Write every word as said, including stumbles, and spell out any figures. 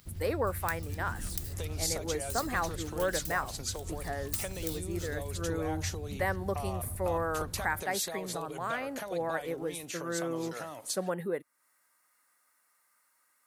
they were finding us, things and it was somehow through word of mouth, so because it was either through actually, them looking uh, for uh, craft ice creams online, or it was through someone who had